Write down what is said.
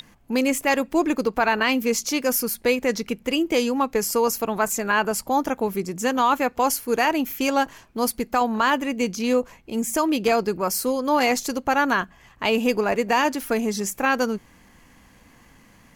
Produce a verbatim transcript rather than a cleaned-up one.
O Ministério Público do Paraná investiga a suspeita de que trinta e uma pessoas foram vacinadas contra a covid dezenove após furarem fila no Hospital Madre de Dio, em São Miguel do Iguaçu, no oeste do Paraná. A irregularidade foi registrada no